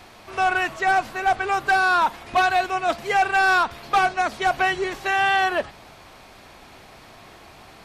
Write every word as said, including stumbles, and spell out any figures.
Rechace la pelota para el Donostiarra, van hacia Pellicer.